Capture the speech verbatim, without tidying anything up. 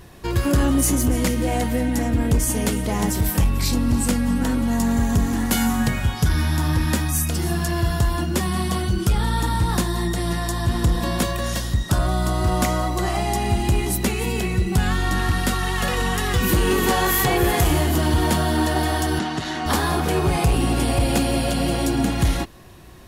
Promises made, every memory saved as reflections in my mind. Hasta mañana, always be mine. Viva forever, I'll be waiting.